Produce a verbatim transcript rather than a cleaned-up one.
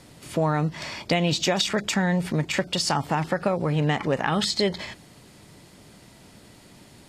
Forum. Denny's just returned from a trip to South Africa where he met with ousted